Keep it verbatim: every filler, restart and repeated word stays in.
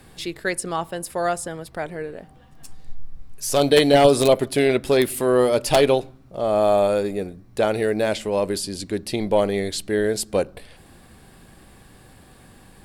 She creates some offense for us, and was proud of her today. Sunday now is an opportunity to play for a title. Uh, you know, down here in Nashville, obviously, is a good team bonding experience, but